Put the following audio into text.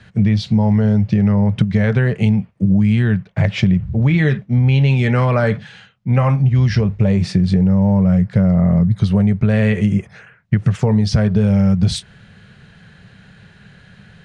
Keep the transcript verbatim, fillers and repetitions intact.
this moment, you know, together in weird, actually weird meaning, you know, like non-usual places, you know, like uh, because when you play, you perform inside the the